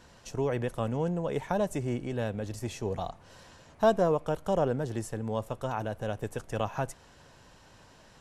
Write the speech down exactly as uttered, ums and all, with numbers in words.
المشروع بقانون وإحالته إلى مجلس الشورى. هذا وقد قرر المجلس الموافقة على ثلاثة اقتراحات